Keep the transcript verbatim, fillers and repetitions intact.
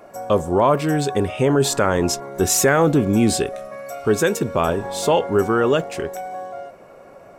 of Rodgers and Hammerstein's The Sound of Music, presented by Salt River Electric.